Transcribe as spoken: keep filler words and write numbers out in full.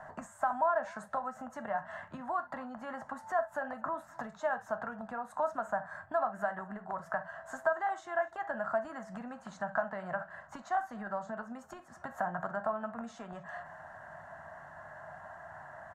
из Самары шестого сентября. И вот три недели спустя ценный груз встречают сотрудники Роскосмоса на вокзале Углегорска. Составляющие ракеты находились в герметичных контейнерах. Сейчас ее должны разместить в специально подготовленном помещении.